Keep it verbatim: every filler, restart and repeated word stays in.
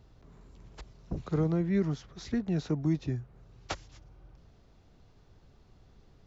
коронавирус последние события